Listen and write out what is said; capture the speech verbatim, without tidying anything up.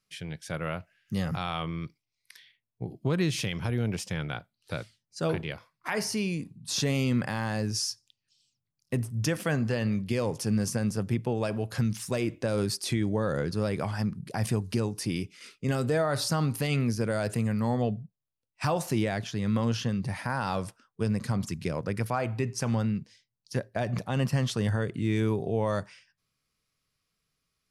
et cetera. Yeah. Um, what is shame? How do you understand that, that so idea? I see shame as it's different than guilt in the sense of people like will conflate those two words. Or like, oh, I'm, I feel guilty. You know, there are some things that are, I think, a normal, healthy, actually, emotion to have when it comes to guilt. Like if I did someone to uh, unintentionally hurt you, or